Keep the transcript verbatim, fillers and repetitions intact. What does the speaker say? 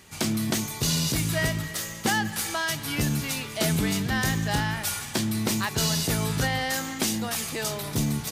She said, that's my duty every night. I, I go and kill them, go and kill